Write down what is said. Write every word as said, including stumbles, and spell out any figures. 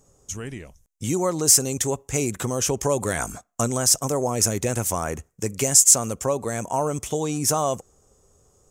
Radio. You are listening to a paid commercial program. Unless otherwise identified, the guests on the program are employees of